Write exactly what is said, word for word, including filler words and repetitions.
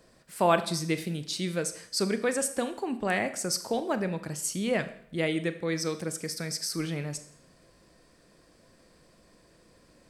fortes e definitivas sobre coisas tão complexas como a democracia, e aí depois outras questões que surgem nessa